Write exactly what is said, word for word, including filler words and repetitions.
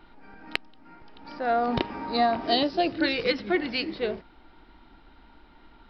So, yeah, and it's like pretty, it's pretty deep too.